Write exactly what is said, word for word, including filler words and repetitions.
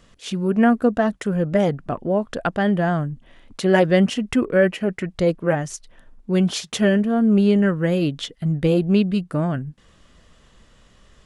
She would not go back to her bed, but walked up and down, till I ventured to urge her to take rest, when she turned on me in a rage, and bade me be gone.